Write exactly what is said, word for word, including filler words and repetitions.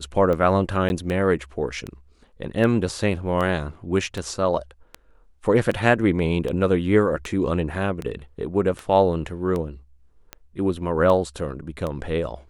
as part of Valentine's marriage portion, and M. de Saint-Méran wished to sell it, for if it had remained another year or two uninhabited, it would have fallen to ruin. It was Morel's turn to become pale.